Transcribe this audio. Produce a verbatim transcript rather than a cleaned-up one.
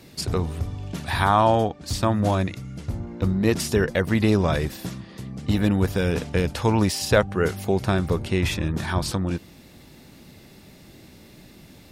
of how someone amidst their everyday life, even with a, a totally separate full-time vocation, how someone